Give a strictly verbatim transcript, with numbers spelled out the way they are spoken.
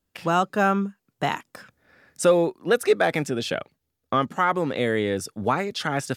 Welcome back. So let's get back into the show. On problem areas, Wyatt tries to